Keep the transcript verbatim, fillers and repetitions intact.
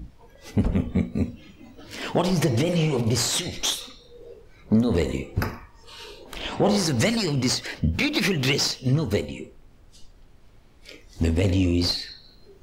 What is the value of this suit? No value. What is the value of this beautiful dress? No value. The value is